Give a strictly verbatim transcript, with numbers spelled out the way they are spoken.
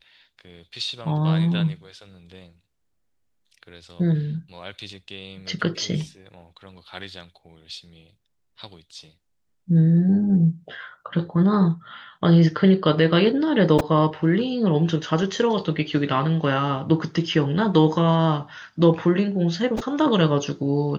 그 피시방도 많이 아, 다니고 했었는데, 그래서 음, 뭐 알피지 게임을 그치, 그치. 에프피에스 뭐 그런 거 가리지 않고 열심히 하고 있지. 음, 그랬구나. 아니, 그니까 내가 옛날에 너가 볼링을 엄청 자주 치러 갔던 게 기억이 나는 거야. 너 그때 기억나? 너가, 너 볼링공 새로 산다 그래가지고